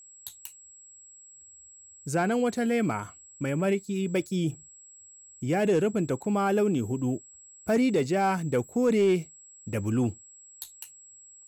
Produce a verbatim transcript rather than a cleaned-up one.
Zanen wata lema mai marƙi baƙi, yadin rufinta kuma launi huɗu, fari da ja da kore da bulu.